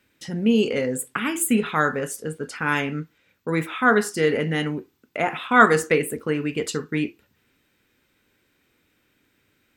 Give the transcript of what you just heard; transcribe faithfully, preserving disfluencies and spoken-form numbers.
to me is I see harvest as the time where we've harvested, and then at harvest, basically, we get to reap